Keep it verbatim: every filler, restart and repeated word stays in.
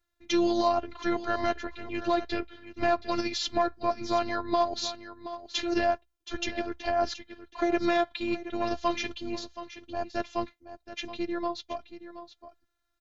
do a lot of geometric and you'd like to map one of these smart buttons on your mouse to that particular task, create a map key to one of the function keys, map that function key to your mouse button.